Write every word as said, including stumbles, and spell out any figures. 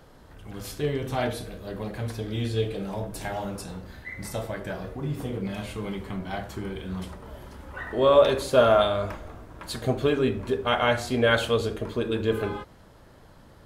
With stereotypes, like when it comes to music and all the talent and, and stuff like that, like what do you think of Nashville when you come back to it? And like, well, it's uh, it's a completely. Di- I, I see Nashville as a completely different